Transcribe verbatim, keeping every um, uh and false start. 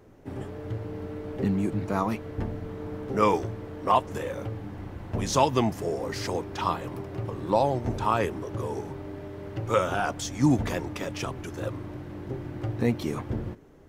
In Mutant Valley? No, not there. We saw them for a short time, a long time ago. Perhaps you can catch up to them. Thank you.